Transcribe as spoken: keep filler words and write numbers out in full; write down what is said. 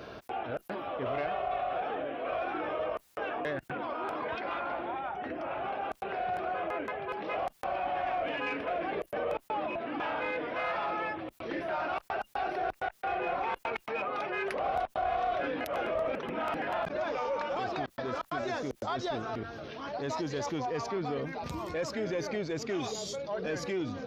Excuse, excuse, excuse, excuse, excuse, excuse, excuse, excuse.